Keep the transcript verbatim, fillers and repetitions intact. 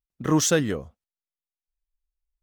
Rosselló.